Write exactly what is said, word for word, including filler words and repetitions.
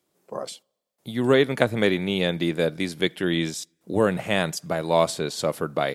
for us. You write in Καθημερινή, Andy, that these victories were enhanced by losses suffered by